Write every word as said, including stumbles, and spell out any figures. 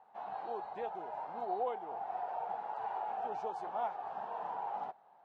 o dedo no olho do Josimar.